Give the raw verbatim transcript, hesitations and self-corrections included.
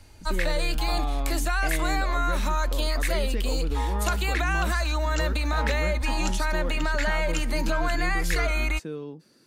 I'm faking, cause I swear my heart can't take it. Talking about how you wanna be my baby, you tryna be my lady, then go and act shady.